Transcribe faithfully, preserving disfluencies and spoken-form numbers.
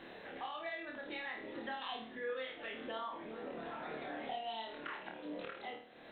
Already with the pan, I, I drew it myself. And then I,